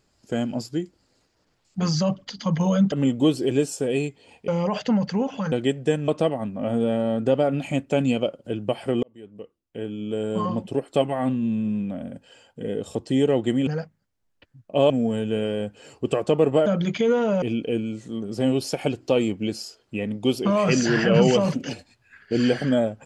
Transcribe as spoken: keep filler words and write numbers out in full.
فاهم قصدي؟ بالظبط. طب هو انت من الجزء لسه ايه آه، رحت مطروح ولا؟ جدا. اه طبعا، آه، ده بقى الناحية التانية بقى، البحر الأبيض بقى. اه. المطروح طبعا آه، خطيرة وجميلة. لا لا. اه وال- وتعتبر بقى قبل كده. ال ال زي ما بيقولوا الساحل الطيب لسه، يعني الجزء اه الحلو اللي هو بالظبط. اللي احنا